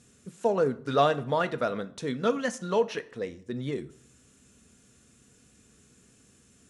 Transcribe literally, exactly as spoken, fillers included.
followed the line of my development too, no less logically than you.